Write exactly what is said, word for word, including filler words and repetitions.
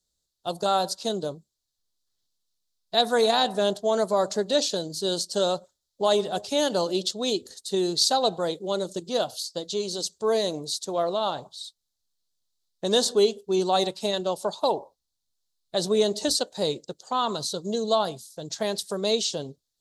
of God's kingdom. Every Advent, one of our traditions is to light a candle each week to celebrate one of the gifts that Jesus brings to our lives. And this week, we light a candle for hope as we anticipate the promise of new life and transformation